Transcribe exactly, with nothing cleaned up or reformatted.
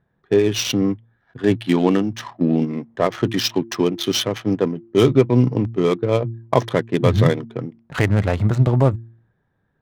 europäischen Regionen tun, dafür die Strukturen zu schaffen, damit Bürgerinnen und Bürger Auftraggeber Mhm. sein können? Reden wir gleich 'n bisschen drüber.